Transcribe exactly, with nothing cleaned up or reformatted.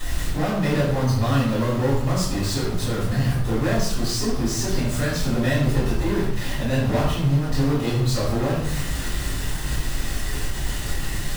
One made up one's mind the lone wolf must be a certain sort of man. The rest was simply sifting friends for the man who fit the theory, and then watching him until he gave himself away.